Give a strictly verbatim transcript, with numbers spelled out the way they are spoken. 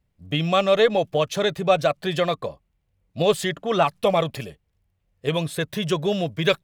ବିମାନରେ ମୋ ପଛରେ ଥିବା ଯାତ୍ରୀ ଜଣକ ମୋ ସିଟ୍‌କୁ ଲାତ ମାରୁଥିଲେ ଏବଂ ସେଥିଯୋଗୁଁ ମୁଁ ବିରକ୍ତ।